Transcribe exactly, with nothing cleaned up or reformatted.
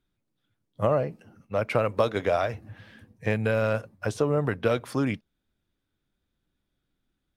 All right. I'm not trying to bug a guy. And uh, I still remember Doug Flutie